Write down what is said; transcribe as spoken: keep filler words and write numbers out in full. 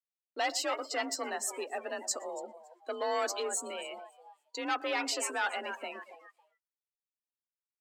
Let your gentleness be evident to all. The Lord is near. Do not be anxious about anything,